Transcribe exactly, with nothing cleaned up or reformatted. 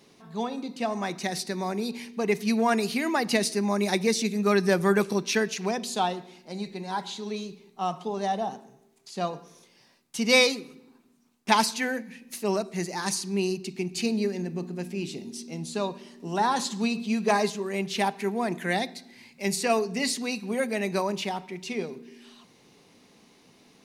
Going to tell my testimony, but if you want to hear my testimony, I guess you can go to the Vertical Church website and you can actually uh, pull that up. So today, Pastor Philip has asked me to continue in the book of Ephesians. And so last week, you guys were in chapter one, correct? And so this week, we're going to go in chapter two.